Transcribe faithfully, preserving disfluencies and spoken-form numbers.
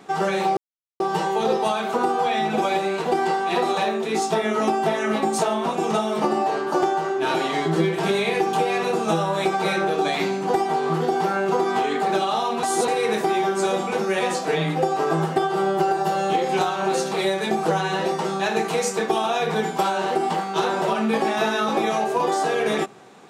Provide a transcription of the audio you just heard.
Pray for the boy who went away and left his dear old parents all alone. Now you could hear the cattle lowing in the lane. You could almost see the fields of bluegrass green. You could almost hear them cry and they kissed the boy goodbye. I wonder how the old folks heard it.